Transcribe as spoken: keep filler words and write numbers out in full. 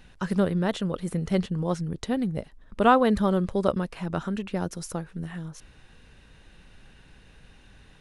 I could not imagine what his intention was in returning there, but I went on and pulled up my cab a hundred yards or so from the house.